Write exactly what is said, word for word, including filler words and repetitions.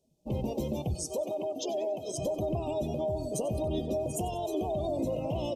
Zgodom oczy, zgodom majką, zatvorite sa mnom rád.